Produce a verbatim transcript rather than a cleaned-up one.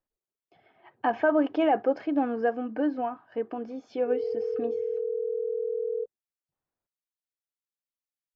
À fabriquer la poterie dont nous avons besoin, répondit Cyrus Smith.